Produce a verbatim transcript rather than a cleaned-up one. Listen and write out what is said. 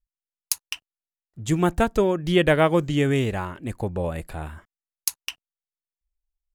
Jumatatu ndiendaga gũthiĩ wĩra nĩ kũmboeka.